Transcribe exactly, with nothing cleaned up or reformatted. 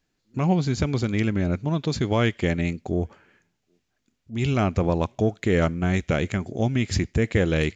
Mä huomasin semmoisen ilmiön, että mun on tosi vaikea niin kuin millään tavalla kokea näitä ikään kuin omiksi tekeleiksi